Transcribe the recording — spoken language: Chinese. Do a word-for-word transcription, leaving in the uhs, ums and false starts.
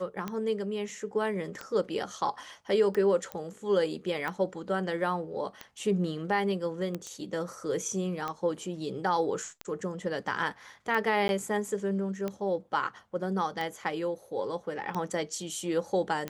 然后那个面试官人特别好，他又给我重复了一遍，然后不断的让我去明白那个问题的核心，然后去引导我说正确的答案。大概三四分钟之后吧，我的脑袋才又活了回来，然后再继续后半